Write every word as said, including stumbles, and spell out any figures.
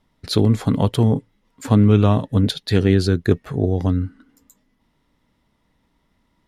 Als Sohn von Otto von Müller und Therese geb.